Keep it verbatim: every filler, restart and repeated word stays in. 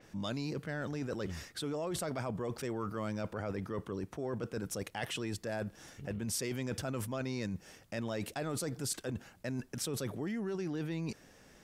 money, apparently, that like, mm. so we'll always talk about how broke they were growing up or how they grew up really poor, but that it's like actually his dad mm. had been saving a ton of money and, and like, I know it's like this, and, and so it's like, were you really living